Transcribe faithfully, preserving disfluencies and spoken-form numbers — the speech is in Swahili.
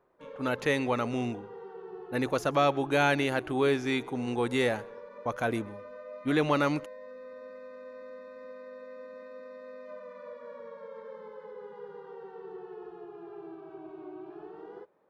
tunatengwa na Mungu. Na ni kwa sababu gani hatuwezi kumngojea kwa karibu? Yule mwanamke